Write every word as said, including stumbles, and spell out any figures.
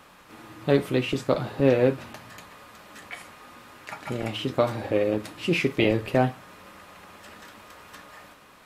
Hopefully she's got a herb. Yeah, she's got a herb. She should be okay.